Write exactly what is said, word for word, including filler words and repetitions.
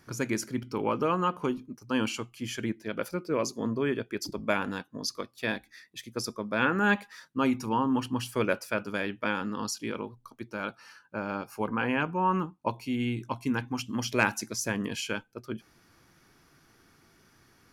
az egész kriptó oldalnak, hogy nagyon sok kis retail befektető azt gondolja, hogy a piacot a bálnák mozgatják, és kik azok a bálnák? Na itt van, most, most föl lett fedve egy bálna a Three Capital formájában, aki, akinek most, most látszik a szennyese. Tehát, hogy